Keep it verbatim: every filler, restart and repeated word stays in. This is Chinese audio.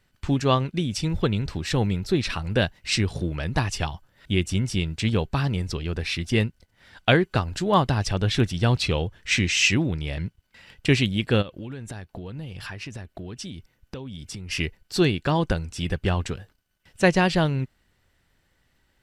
铺装沥青混凝土寿命最长的是虎门大桥，也仅仅只有八年左右的时间，而港珠澳大桥的设计要求是十五年。这是一个无论在国内还是在国际都已经是最高等级的标准。再加上